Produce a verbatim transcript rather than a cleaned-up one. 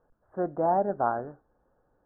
fördärvar